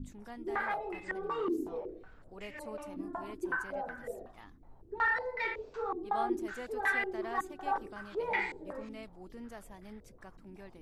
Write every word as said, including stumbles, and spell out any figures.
중간다리 역할을 함으로써 올해 초 재무부의 제재를 받았습니다. 이번 제재 조치에 따라 세계 기관이 내는 미국 내 모든 자산은 즉각 동결됩니다.